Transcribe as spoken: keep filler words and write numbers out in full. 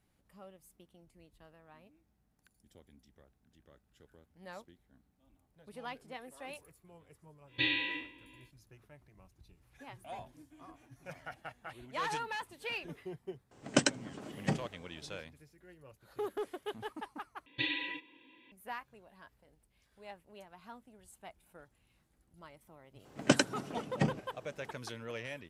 code of speaking to each other, right? You're talking Deepak, Deepak Chopra no. speak? Or? No, no. Would you like to demonstrate? It's, it's more, it's more like permission to speak frankly, Master Chief. Yes. Oh. oh. Yahoo, Master Chief! When you're talking, what do you say? I disagree, Master Chief. Exactly what happened. We have we have a healthy respect for my authority. I bet that comes in really handy.